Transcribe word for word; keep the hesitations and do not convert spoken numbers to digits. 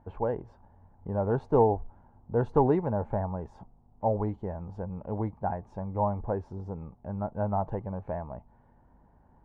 ways. You know, they're still they're still leaving their families on weekends and weeknights and going places and, and, not, and not taking their family.